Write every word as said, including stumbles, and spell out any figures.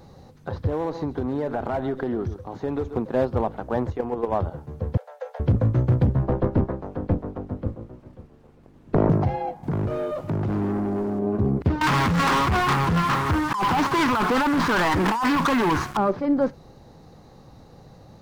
Esteu a la sintonia de Ràdio Callús, al cent dos punt tres de la freqüència modulada. Aquesta és la teva emissora, Ràdio Callús, al cent dos...